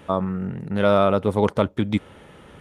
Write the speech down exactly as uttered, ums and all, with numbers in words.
um, nella la tua facoltà il più difficile?